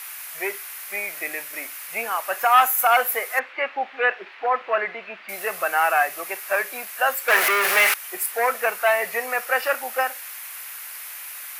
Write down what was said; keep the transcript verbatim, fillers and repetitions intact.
With speed delivery. जी हाँ, पचास साल से एसके कुकवेयर एक्सपोर्ट क्वालिटी की चीजें बना रहा है, जो कि तीस प्लस कंट्रीज में एक्सपोर्ट करता है, जिनमें प्रेशर कुकर,